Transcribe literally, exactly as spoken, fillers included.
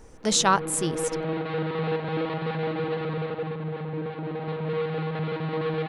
The shots ceased.